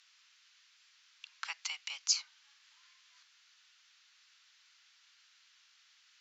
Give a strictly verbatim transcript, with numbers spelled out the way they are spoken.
кт пять.